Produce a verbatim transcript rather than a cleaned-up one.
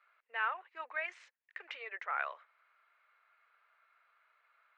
Now, Your Grace, continue the trial.